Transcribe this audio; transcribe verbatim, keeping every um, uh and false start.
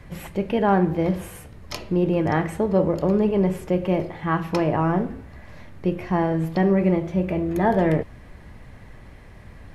Stick it on this medium axle, but we're only going to stick it halfway on, because then we're going to take another